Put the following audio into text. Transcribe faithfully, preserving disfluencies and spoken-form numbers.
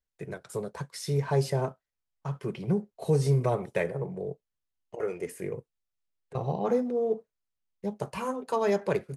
で、なんかそのタクシー配車アプリの個人版みたいなのもあるんですよ。あれも、やっぱ単価はやっぱり普